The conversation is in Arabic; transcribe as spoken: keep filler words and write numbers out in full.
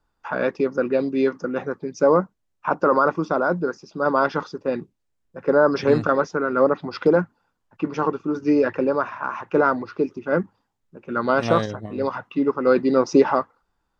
حياتي، يفضل جنبي، يفضل ان احنا اتنين سوا. حتى لو معانا فلوس على قد، بس اسمها معايا شخص تاني. لكن انا مش مم. هينفع مثلا لو انا في مشكله، اكيد مش هاخد الفلوس دي اكلمها، ح- احكي لها عن مشكلتي، فاهم؟ لكن لو معايا شخص ايوه فاهم. هكلمه احكي له، فاللي هو يديني نصيحه.